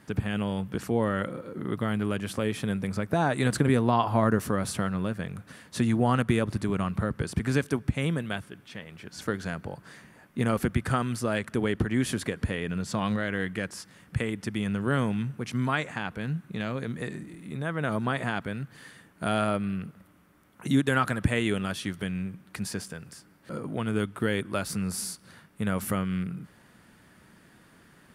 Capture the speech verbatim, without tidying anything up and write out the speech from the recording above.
the panel before regarding the legislation and things like that, you know, it's going to be a lot harder for us to earn a living. So you want to be able to do it on purpose, because if the payment method changes, for example, you know, if it becomes like the way producers get paid and a songwriter gets paid to be in the room, which might happen, you know, it, it, you never know, it might happen. Um, you, they're not going to pay you unless you've been consistent. Uh, one of the great lessons, you know, from